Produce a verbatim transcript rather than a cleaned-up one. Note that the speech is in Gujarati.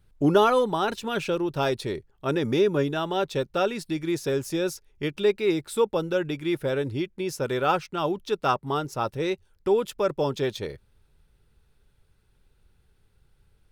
ઉનાળો માર્ચમાં શરૂ થાય છે અને મે મહિનામાં છેત્તાલીસ ડિગ્રી સેલ્સિયસ એટલે કે એકસો પંદર ડિગ્રી ફેરનહીટની સરેરાશના ઉચ્ચ તાપમાન સાથે ટોચ પર પહોંચે છે.